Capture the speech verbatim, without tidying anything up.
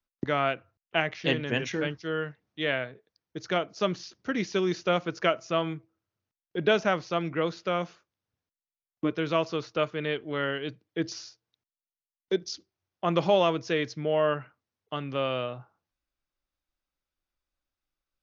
got action adventure. and adventure. Yeah, it's got some pretty silly stuff. It's got some. It does have some gross stuff, but there's also stuff in it where it it's it's on the whole, I would say it's more on the